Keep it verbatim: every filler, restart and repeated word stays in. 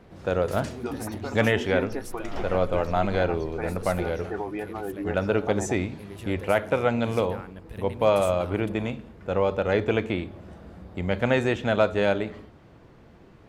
తర్వాత గణేష్ గారు, తర్వాత వాళ్ళ నాన్నగారు దండపాణి గారు, వీళ్ళందరూ కలిసి ఈ ట్రాక్టర్ రంగంలో గొప్ప అభివృద్ధిని, తర్వాత రైతులకి ఈ మెకనైజేషన్ ఎలా చేయాలి,